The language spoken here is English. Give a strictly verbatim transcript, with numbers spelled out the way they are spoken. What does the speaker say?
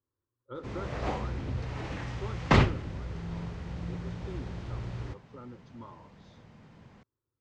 At that time, it was quite certain it was doing something to the planet Mars.